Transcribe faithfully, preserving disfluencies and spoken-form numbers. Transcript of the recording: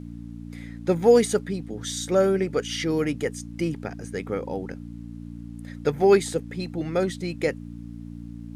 The voice of people slowly but surely gets deeper as they grow older. The voice of people mostly get